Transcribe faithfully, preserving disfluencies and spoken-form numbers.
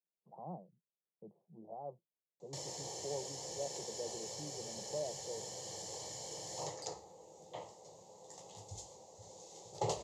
time. It's we have basically four weeks left of the regular season and the playoffs. So